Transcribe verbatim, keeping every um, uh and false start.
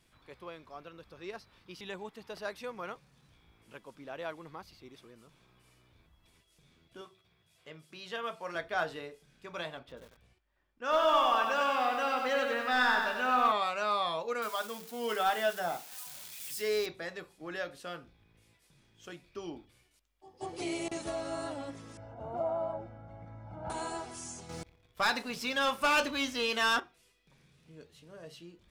que estuve encontrando estos días. Y si les gusta esta sección, bueno, recopilaré algunos más y seguiré subiendo. En pijama por la calle. ¿Qué pones en Snapchat? No, no, no, mira lo que me manda. No, no. Uno me mandó un culo, Arianda. Sí, pendejo culeo que son. Soy tú. Fat cuisina, fat cuisina. Si no es así,